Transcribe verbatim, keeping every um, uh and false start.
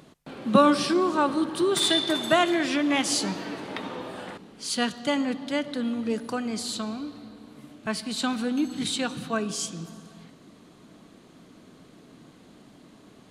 Bonjour à vous tous, cette belle jeunesse. Certaines têtes, nous les connaissons parce qu'ils sont venus plusieurs fois ici.